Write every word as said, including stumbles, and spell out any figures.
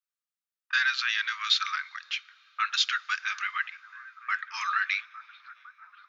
There is a universal language understood by everybody, but already